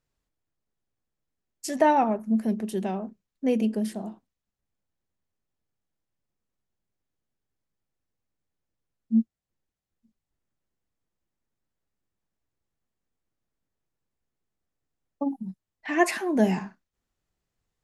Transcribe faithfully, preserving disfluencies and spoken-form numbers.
知道，怎么可能不知道？内地歌手。嗯，哦，他唱的呀。